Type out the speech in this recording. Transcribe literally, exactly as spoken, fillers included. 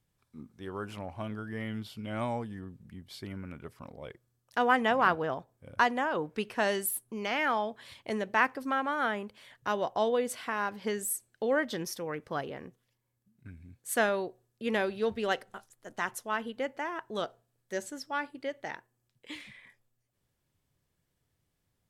the original Hunger Games now, you you see them in a different light. Oh, I know I will. Yeah. I know, because now in the back of my mind, I will always have his origin story playing. Mm-hmm. So, you know, you'll be like, oh, that's why he did that. Look, this is why he did that.